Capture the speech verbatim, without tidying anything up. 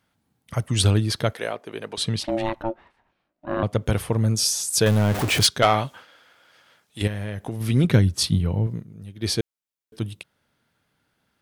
ať už z hlediska kreativy, nebo si myslím, že jako ta performance scéna jako česká je jako vynikající. Jo? Někdy se to díky